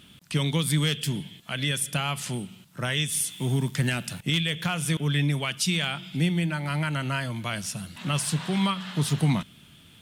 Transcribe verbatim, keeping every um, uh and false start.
kiongozi wetu aliyestaafu Rais Uhuru Kenyatta, ile kazi uliniwachia mimi nang'ang'ana nayo mbaya sana, nasukuma kusukuma.